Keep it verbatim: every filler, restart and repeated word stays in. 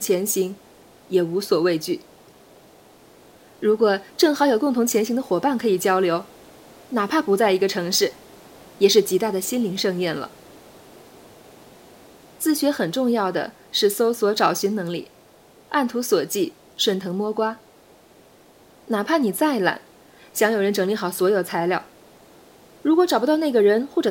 前行也无所畏惧。如果正好有共同前行的伙伴可以交流，哪怕不在一个城市，也是极大的心灵盛宴了。自学很重要的是搜索找寻能力，按图索骥，顺藤摸瓜。哪怕你再懒，想有人整理好所有材料，如果找不到那个人或者